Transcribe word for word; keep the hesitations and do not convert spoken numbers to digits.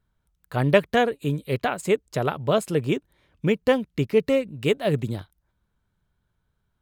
Conductor ᱤᱧ ᱮᱴᱟᱜ ᱥᱮᱫ ᱪᱟᱞᱟᱜ ᱵᱟᱥ ᱞᱟᱹᱜᱤᱫ ᱢᱤᱫᱴᱟᱝ ᱴᱤᱠᱤᱴᱮ ᱜᱮᱫ ᱟᱹᱫᱤᱧᱟ ᱾